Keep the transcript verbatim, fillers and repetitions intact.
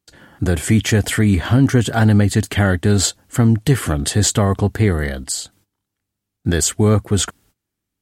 that feature three hundred animated characters from different historical periods. This work was